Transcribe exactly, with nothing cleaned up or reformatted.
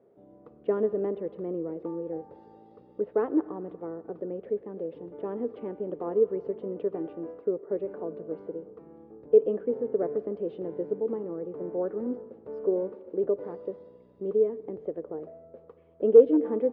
John is a mentor to many rising leaders. With Ratna Amitabhar of the Maitri Foundation, John has championed a body of research and interventions through a project called Diversity. It increases the representation of visible minorities in boardrooms, schools, legal practice, media, and civic life. Engaging hundreds